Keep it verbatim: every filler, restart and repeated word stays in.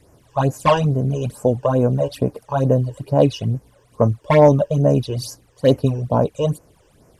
I find the need for biometric identification from palm images taken by inf-